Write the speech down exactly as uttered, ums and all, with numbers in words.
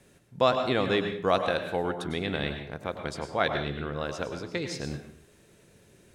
But, you know, they brought that forward to me, and I, I thought to myself, well, I didn't even realize that was the case. And